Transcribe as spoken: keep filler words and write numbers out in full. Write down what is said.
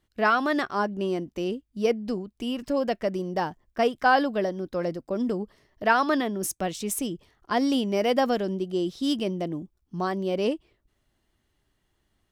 ರಾಮನ ಆಜ್ಞೆಯಂತೆ ಎದ್ದು ತೀರ್ಥೋದಕದಿಂದ ಕೈಕಾಲುಗಳನ್ನು ತೊಳೆದುಕೊಂಡು ರಾಮನನ್ನು ಸ್ಪರ್ಶಿಸಿ ಅಲ್ಲಿ ನೆರೆದವರೊಂದಿಗೆ ಹೀಗೆಂದನು ಮಾನ್ಯರೇ